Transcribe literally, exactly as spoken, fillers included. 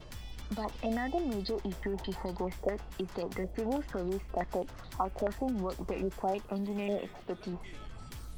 But another major issue she suggested is that the civil service started outsourcing work that required engineering expertise.